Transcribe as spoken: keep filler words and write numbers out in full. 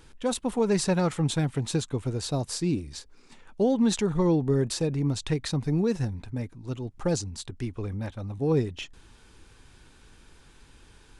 Just before they set out from San Francisco for the South Seas, old Mister Hurlbird said he must take something with him to make little presents to people he met on the voyage.